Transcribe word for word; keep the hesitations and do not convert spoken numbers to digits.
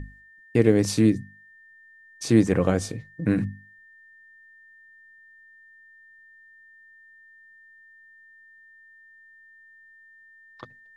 여름에 집이 집이 들어가지. 응.